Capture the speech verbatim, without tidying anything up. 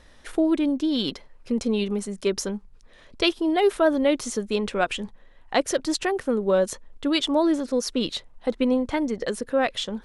Forward indeed, continued Missus Gibson, taking no further notice of the interruption, except to strengthen the words, to which Molly's little speech had been intended as a correction.